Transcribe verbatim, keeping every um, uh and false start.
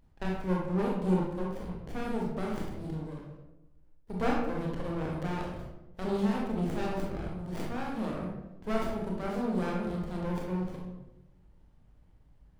After a great deal of Brooklyn tried his best to eat them. The doctor had put him on a diet, and he had to be satisfied with his fine hair, dressed with a dozen young and tender Flinton.